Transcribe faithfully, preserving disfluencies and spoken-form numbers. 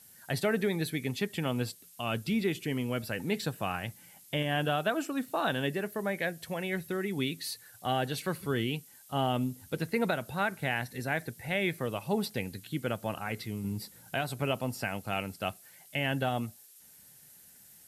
I started doing This Week in Chiptune on this uh, D J streaming website, Mixify, and uh, that was really fun. And I did it for like twenty or thirty weeks uh, just for free. Um, but the thing about a podcast is I have to pay for the hosting to keep it up on iTunes. I also put it up on SoundCloud and stuff. And um,